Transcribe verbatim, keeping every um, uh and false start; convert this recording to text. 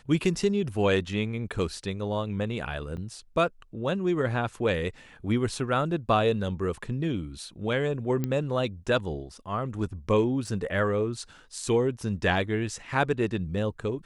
We continued voyaging and coasting along many islands, but when we were halfway, we were surrounded by a number of canoes, wherein were men like devils, armed with bows and arrows, swords and daggers, habited in mailcoat,